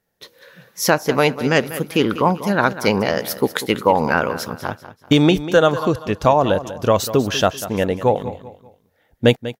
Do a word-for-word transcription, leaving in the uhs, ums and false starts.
Så att det var inte möjligt att få tillgång till allting med skogstillgångar och sånt här. I mitten av sjuttiotalet drar storsatsningen igång. Men